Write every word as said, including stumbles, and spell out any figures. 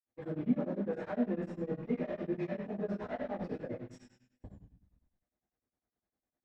Regulierung des Handelns mit negative Begrenzung des Treibhauseffekts.